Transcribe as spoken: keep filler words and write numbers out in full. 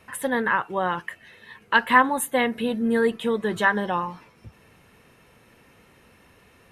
Accident at work: A camel stampede nearly killed the janitor.